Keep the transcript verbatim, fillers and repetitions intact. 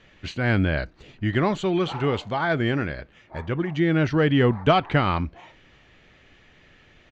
Understand that. You can also listen to us via the internet at W G N S radio dot com.